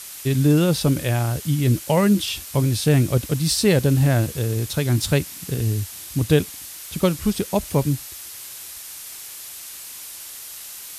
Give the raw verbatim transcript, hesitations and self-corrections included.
leder, som er i en Orange-organisering, og, og de ser den her øh, tre gange tre øh, model, så går det pludselig op for dem,